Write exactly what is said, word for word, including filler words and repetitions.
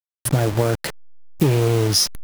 my work is